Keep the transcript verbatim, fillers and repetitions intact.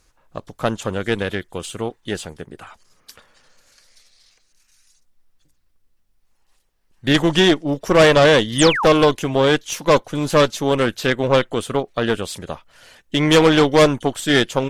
북한 전역에 내릴 것으로 예상됩니다. 미국이 우크라이나에 이억 달러 규모의 추가 군사 지원을 제공할 것으로 알려졌습니다. 익명을 요구한 복수의 정